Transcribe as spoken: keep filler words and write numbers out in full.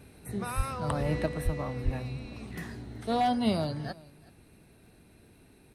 Okay, tapos na pa ang vlog. So, ano yun?